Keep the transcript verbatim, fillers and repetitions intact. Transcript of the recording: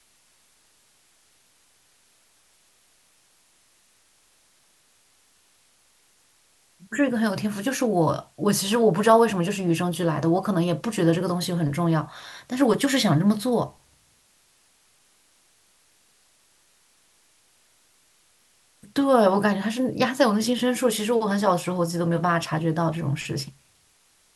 不是一个很有天赋，就是我，我其实我不知道为什么就是与生俱来的，我可能也不觉得这个东西很重要，但是我就是想这么做。对，我感觉它是压在我内心深处，其实我很小的时候，我自己都没有办法察觉到这种事情。